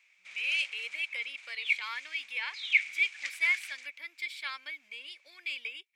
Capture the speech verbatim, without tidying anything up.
में एह्दे करी परेशान होई गेआ जे कुसै संगठन च शामल नेईं होने लेई